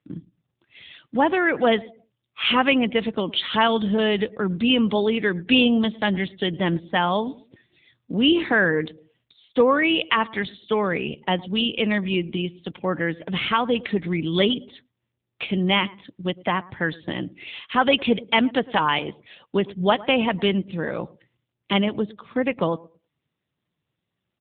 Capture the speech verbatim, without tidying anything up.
Whether it was having a difficult childhood or being bullied or being misunderstood themselves, we heard story after story as we interviewed these supporters of how they could relate, connect with that person, how they could empathize with what they had been through. And it was critical